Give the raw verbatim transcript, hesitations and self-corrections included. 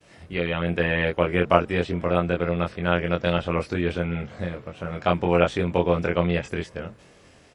Y obviamente cualquier partido es importante, pero una final que no tengas a los tuyos en, eh, pues en el campo pues ha sido un poco, entre comillas, triste, ¿no?